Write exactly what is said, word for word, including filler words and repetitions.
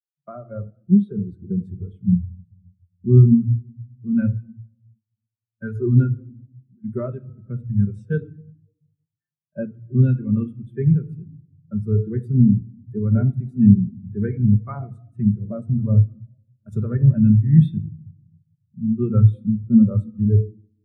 bare være uselvisk i den situation, uden, uden at, altså uden at du gøre det på bekostning af dig selv, at uden at det var noget, du skulle tvinge dig til. Altså det var ikke sådan, det var nærmest ikke sådan en, det var ikke en moralsk ting, det var bare sådan, det var, altså der var ikke nogen analyse. Nu lyder det også, nu begynder det også at blive lidt